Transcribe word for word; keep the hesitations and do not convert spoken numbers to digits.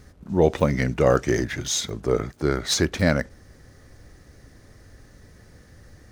role-playing game Dark Ages, of the, the satanic